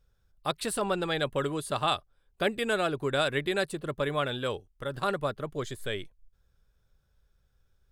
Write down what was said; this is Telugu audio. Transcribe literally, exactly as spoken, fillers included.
అక్షసంబంధమైన పొడవు సహా కంటినరాలు కూడా రెటీనా చిత్ర పరిమాణంలో ప్రధాన పాత్ర పోషిస్తాయి.